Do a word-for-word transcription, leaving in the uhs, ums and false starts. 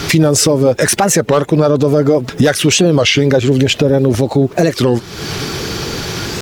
finansowe. Ekspansja Parku Narodowego, jak słyszymy, ma sięgać również terenów wokół elektrowni.